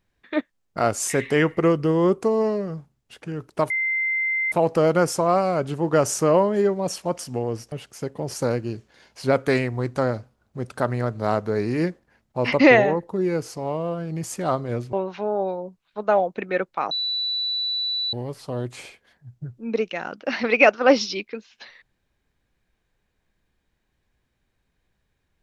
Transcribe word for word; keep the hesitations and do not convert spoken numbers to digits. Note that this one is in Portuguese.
Ah, se você tem o produto, acho que o que tá faltando é só a divulgação e umas fotos boas. Acho que você consegue. Você já tem muita, muito caminho andado aí, falta É, pouco e é só iniciar mesmo. vou, vou, vou dar um primeiro passo. Boa sorte. Obrigada. Obrigada pelas dicas.